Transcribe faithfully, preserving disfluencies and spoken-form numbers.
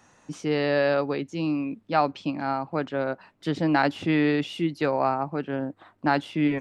一些违禁药品啊，或者只是拿去酗酒啊，或者拿去